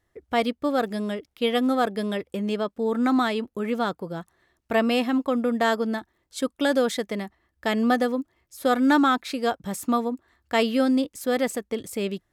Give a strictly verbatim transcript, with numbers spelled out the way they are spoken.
പരിപ്പുവർഗ്ഗങ്ങൾ കിഴങ്ങുവർഗ്ഗങ്ങൾ എന്നിവ പൂർണ്ണമായും ഒഴിവാക്കുക പ്രമേഹം കൊണ്ടുണ്ടാകുന്ന ശുക്ലദോഷത്തിന് കന്മദവും സ്വർണ്ണമാക്ഷിക ഭസ്മവും കൈയ്യോന്നി സ്വരസത്തിൽ സേവി